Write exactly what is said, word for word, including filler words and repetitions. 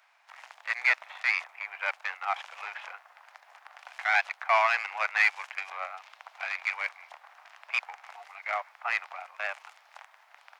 Didn't get to see him. He was up in Oskaloosa. I tried to call him and wasn't able to. Uh, I didn't get away from people from a moment ago. Plane about eleven.